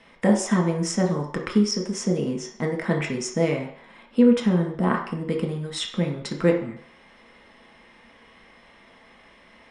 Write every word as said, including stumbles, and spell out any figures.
Thus, having settled the peace of the cities and the countries there, he returned back in the beginning of spring to Britain.